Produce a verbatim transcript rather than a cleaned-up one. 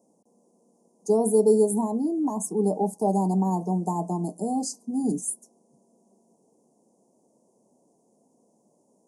جاذبه زمین مسئول افتادن مردم در دام عشق نیست.